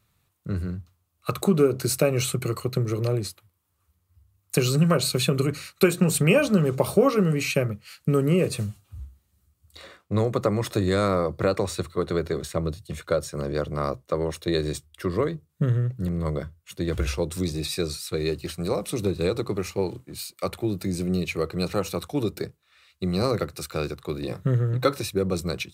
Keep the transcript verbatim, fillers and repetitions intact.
Угу. Откуда ты станешь суперкрутым журналистом? Ты же занимаешься совсем другим. То есть, ну, смежными, похожими вещами, но не этим. Ну, потому что я прятался в какой-то в этой самоидентификации, наверное, от того, что я здесь чужой угу. немного, что я пришел, вот вы здесь все свои айтишные дела обсуждаете, а я такой пришел из, откуда ты извне, чувак. И меня спрашивают, откуда ты? И мне надо как-то сказать, откуда я. Угу. И как-то себя обозначить.